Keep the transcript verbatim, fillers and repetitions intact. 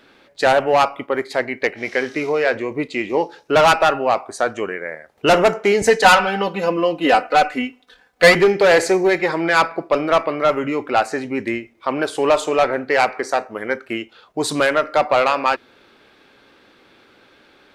चाहे वो आपकी परीक्षा की टेक्निकलिटी हो या जो भी चीज हो, लगातार वो आपके साथ जुड़े रहे हैं। लगभग तीन से चार महीनों की हम लोगों की यात्रा थी। कई दिन तो ऐसे हुए कि हमने आपको पंद्रह पंद्रह वीडियो क्लासेज भी दी, हमने सोलह सोलह घंटे आपके साथ मेहनत की। उस मेहनत का परिणाम आज